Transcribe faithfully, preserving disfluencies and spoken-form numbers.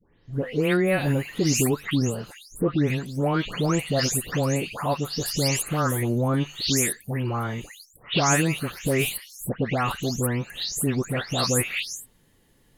The area and the city to which we live. Philippians one twenty-seven to twenty-eight calls us to stand firm in one spirit and mind, striving for faith that the gospel brings, through which our salvation